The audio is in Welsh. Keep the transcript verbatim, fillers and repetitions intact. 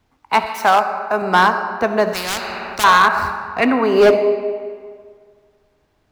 Eto, yma, defnyddio bach yn wir.